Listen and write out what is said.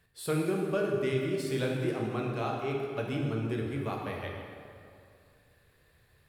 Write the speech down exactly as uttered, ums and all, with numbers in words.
سنگم پر دیوی سیللتی امّن کا ایک قدیم مندر بھی واقع ہے۔